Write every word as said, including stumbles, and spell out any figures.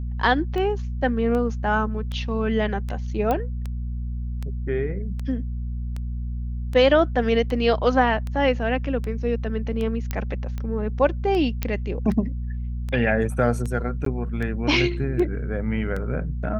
Antes también me gustaba mucho la natación. Ok. Pero también he tenido, o sea, sabes, ahora que lo pienso, yo también tenía mis carpetas como deporte y creativo. Y ahí estabas hace rato, burle y burlete de, de mí, ¿verdad? No,